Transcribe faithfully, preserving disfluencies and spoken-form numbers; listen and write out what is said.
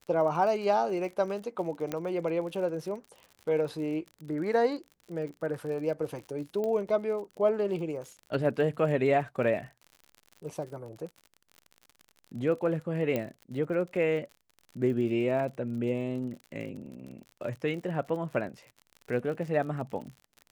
trabajar allá directamente como que no me llamaría mucho la atención, pero si vivir ahí me parecería perfecto. ¿Y tú, en cambio, cuál elegirías? O sea, tú escogerías Corea. Exactamente. ¿Yo cuál escogería? Yo creo que viviría también en... Estoy entre Japón o Francia, pero creo que sería más Japón.